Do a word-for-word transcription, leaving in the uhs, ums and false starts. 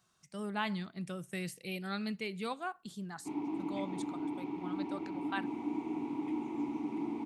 todo el año. Entonces, eh, normalmente yoga y gimnasio. Son como mis cosas, porque como no me tengo que mojar